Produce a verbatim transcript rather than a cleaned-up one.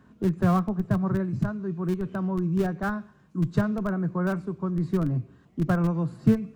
el trabajo que estamos realizando y por ello estamos hoy día acá luchando para mejorar sus condiciones. Y para los doscientos